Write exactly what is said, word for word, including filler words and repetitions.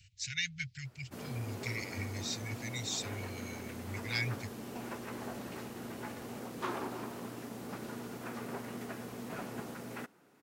Sarebbe più opportuno che eh, si definissero migranti.